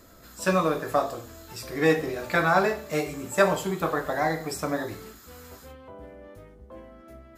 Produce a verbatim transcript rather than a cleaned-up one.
Se non l'avete fatto, iscrivetevi al canale e iniziamo subito a preparare questa meraviglia.